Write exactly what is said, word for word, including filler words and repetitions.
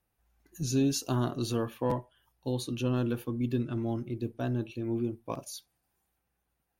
These are therefore also generally forbidden among independently moving parts.